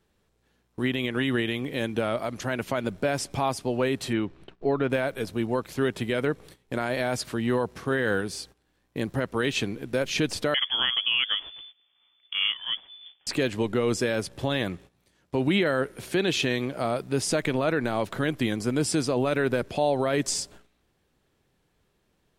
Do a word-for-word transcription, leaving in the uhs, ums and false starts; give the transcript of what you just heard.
reading and rereading, and uh, I'm trying to find the best possible way to order that as we work through it together. And I ask for your prayers in preparation. That should start. Schedule goes as planned. But we are finishing uh, the second letter now of Corinthians, and this is a letter that Paul writes